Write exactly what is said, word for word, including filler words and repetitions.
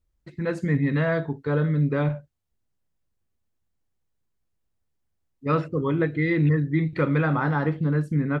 في ناس من هناك والكلام من ده. يا اسطى بقول لك ايه، الناس دي مكمله معانا، عرفنا ناس من هناك